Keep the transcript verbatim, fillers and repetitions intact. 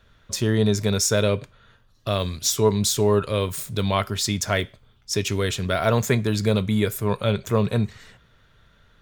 Tyrion is going to set up um, some sort of democracy type situation, but I don't think there's going to be a, thro- a throne. And